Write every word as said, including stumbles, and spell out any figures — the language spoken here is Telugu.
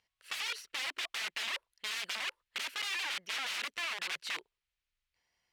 ఫోర్స్ పిలుపు ఆటలు, లీగో, రిఫరీల మధ్య మారుతూ ఉండవచ్చు.